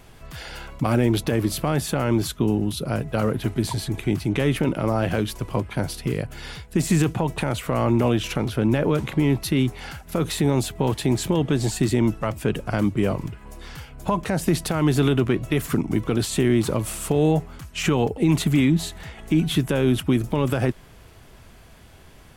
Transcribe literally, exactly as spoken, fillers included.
My name is David Spicer. I'm the school's uh, Director of Business and Community Engagement, and I host the podcast here. This is a podcast for our Knowledge Transfer Network community, focusing on supporting small businesses in Bradford and beyond. Podcast this time is a little bit different. We've got a series of four short interviews, each of those with one of the head